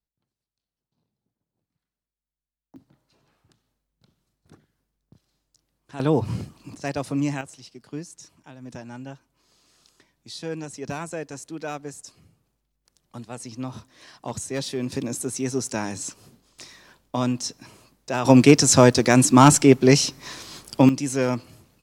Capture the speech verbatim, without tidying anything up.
Hallo, seid auch von mir herzlich gegrüßt, alle miteinander. Wie schön, dass ihr da seid, dass du da bist. Und was ich noch auch sehr schön finde, ist, dass Jesus da ist. Und darum geht es heute ganz maßgeblich, um diese